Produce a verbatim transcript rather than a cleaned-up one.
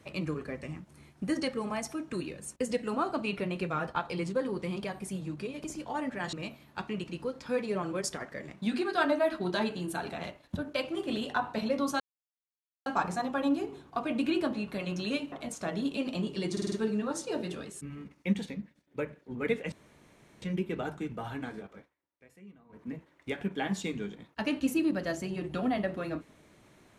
Enrol करते हैं। This diploma is for two years. इस डिप्लोमा को कंप्लीट करने के बाद आप एलिजिबल होते हैं कि आप किसी यूके या किसी और इंटरनेशनल में अपनी डिग्री को थर्ड ईयर ऑनवर्ड स्टार्ट कर लें। यूके में तो अंडरग्रेड होता ही तीन साल का है, तो टेक्निकली आप पहले दो साल पाकिस्तान में पढ़ेंगे और फिर डिग्री कंप्लीट करने के लिए study in any eligible university of your choice. Interesting, but what if एचएनडी के बाद कोई बाहर ना जा पाए, पैसे ही ना हो इतने, या फिर प्लान्स चेंज हो जाए? अगर किसी भी वजह से you don't and up going